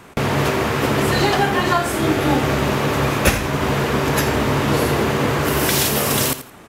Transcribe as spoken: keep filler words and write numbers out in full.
Se a gente vai arranjar assunto